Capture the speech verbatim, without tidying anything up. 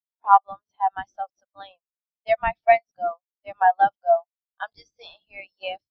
problems, have myself to blame. There my friends go, there my love go. I'm just sitting here, yeah,